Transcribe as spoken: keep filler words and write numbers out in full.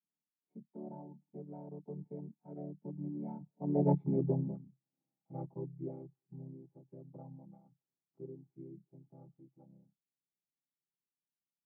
sektoral जेब्ला रोखोमसे आरो पद्मिनिया सामलायगासिनो दंमोन। राघव मुंनि सासे ब्राह्मणआ गोरोन्थियै सेन्सार फैफ्लाङो।